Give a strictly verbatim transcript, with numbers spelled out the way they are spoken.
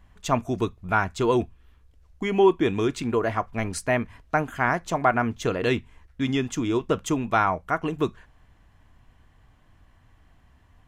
trong khu vực và châu Âu. Quy mô tuyển mới trình độ đại học ngành ét tê e em tăng khá trong ba năm trở lại đây, tuy nhiên chủ yếu tập trung vào các lĩnh vực